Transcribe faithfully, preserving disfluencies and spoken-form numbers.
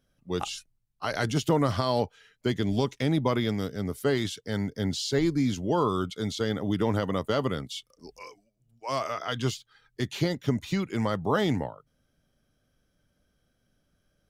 which I, I just don't know how they can look anybody in the in the face and and say these words and saying we don't have enough evidence. Uh, I just, it can't compute in my brain, Mark.